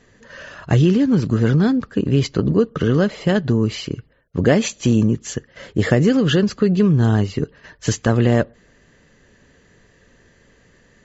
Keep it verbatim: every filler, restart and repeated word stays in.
А Елена с гувернанткой весь тот год прожила в Феодосии, в гостинице, и ходила в женскую гимназию, составляя